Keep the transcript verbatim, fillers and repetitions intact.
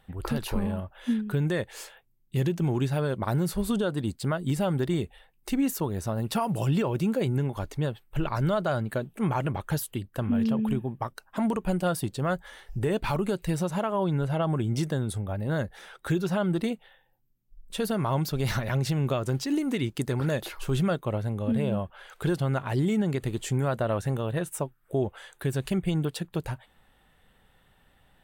못할 그렇죠. 거예요. 음. 그런데 예를 들면 우리 사회에 많은 소수자들이 있지만 이 사람들이 티비 속에서 저 멀리 어딘가 있는 것 같으면 별로 안 와닿으니까 좀 말을 막 할 수도 있단 말이죠. 음. 그리고 막 함부로 판단할 수 있지만 내 바로 곁에서 살아가고 있는 사람으로 인지되는 순간에는 그래도 사람들이 최소한 마음속에 양심과 어떤 찔림들이 있기 때문에 그렇죠. 조심할 거라고 생각을 음. 해요. 그래서 저는 알리는 게 되게 중요하다라고 생각을 했었고 그래서 캠페인도 책도 다